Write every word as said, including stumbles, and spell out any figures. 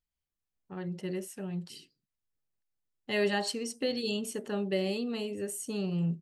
Olha, interessante. É, eu já tive experiência também, mas assim.